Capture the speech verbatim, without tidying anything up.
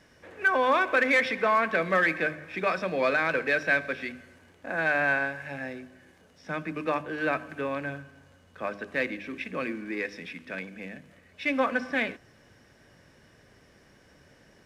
No, but here she gone to America. She got some more land out there, Sam, for she. Ah, hey. Some people got luck, don't know. Cause to tell you the truth, she don't even wasting she time here. She ain't got no sense.